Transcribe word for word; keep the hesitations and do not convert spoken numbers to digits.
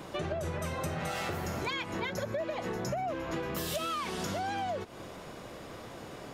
Yes, now go through it. Woo. Yes, woo.